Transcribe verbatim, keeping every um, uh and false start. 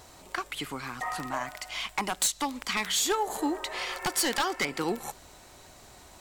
kapje voor haar had gemaakt. En dat stond haar zo goed dat ze het altijd droeg.